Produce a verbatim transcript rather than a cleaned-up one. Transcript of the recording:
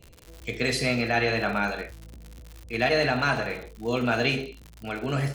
que crecen en el área de la madre. El área de la madre, World Madrid, como algunos